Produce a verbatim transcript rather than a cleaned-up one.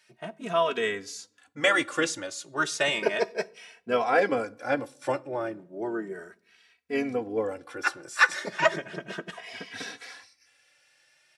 Happy holidays. Merry Christmas. We're saying it. No, I'm a I'm a frontline warrior in the war on Christmas.